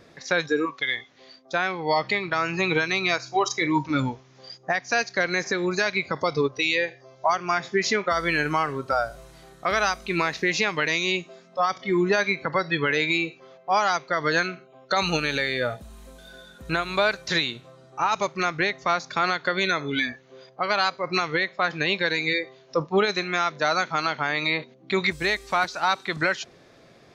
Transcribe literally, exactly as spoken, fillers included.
Exercise ज़रूर करें, चाहे वो वॉकिंग, डांसिंग, रनिंग या स्पोर्ट्स के रूप में हो। एक्सरसाइज करने से ऊर्जा की खपत होती है और मांसपेशियों का भी निर्माण होता है। अगर आपकी मांसपेशियां बढ़ेंगी तो आपकी ऊर्जा की खपत भी बढ़ेगी और आपका वजन कम होने लगेगा। नंबर थ्री, आप अपना ब्रेकफास्ट खाना कभी ना भूलें। अगर आप अपना ब्रेकफास्ट नहीं करेंगे तो पूरे दिन में आप ज़्यादा खाना खाएंगे, क्योंकि ब्रेकफास्ट आपके ब्लड